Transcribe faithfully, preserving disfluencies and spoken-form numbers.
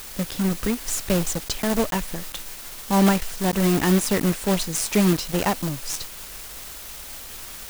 There came a brief space of terrible effort. All my fluttering, uncertain forces strained to the utmost.